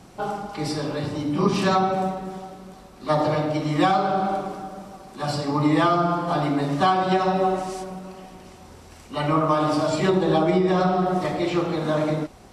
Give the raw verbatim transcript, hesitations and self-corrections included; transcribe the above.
Que se restituya la tranquilidad, la seguridad alimentaria, la normalización de la vida de aquellos que en la Argentina